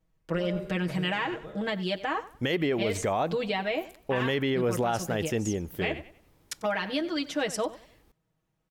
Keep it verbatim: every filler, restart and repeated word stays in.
Pero en general, una dieta maybe it was es God, tu llave or maybe it was last night's Indian food. ¿Eh? Ahora, habiendo dicho eso,